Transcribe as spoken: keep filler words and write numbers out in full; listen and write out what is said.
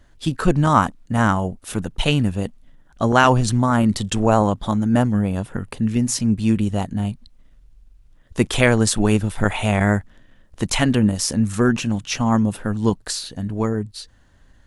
He could not, now, for the pain of it, allow his mind to dwell upon the memory of her convincing beauty that night. The careless wave of her hair, the tenderness and virginal charm of her looks and words.